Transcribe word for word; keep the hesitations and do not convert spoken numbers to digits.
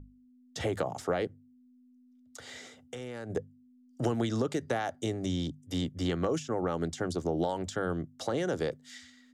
takeoff, right? And when we look at that in the, the, the emotional realm in terms of the long-term plan of it,